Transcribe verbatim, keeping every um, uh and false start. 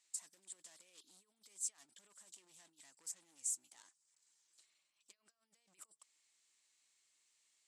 자금 조달에 이용되지 않도록 하기 위함이라고 설명했습니다. 이런 가운데 미국